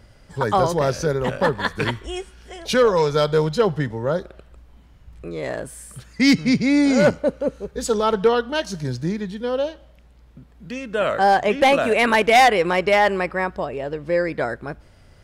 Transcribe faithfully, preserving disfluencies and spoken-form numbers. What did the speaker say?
plate. That's oh, okay. why I said it on purpose, D. Churro is out there with your people, right? Yes. It's a lot of dark Mexicans, D. Did you know that? D dark. Uh, D thank black. you. And my dad, my dad and my grandpa, yeah, they're very dark. My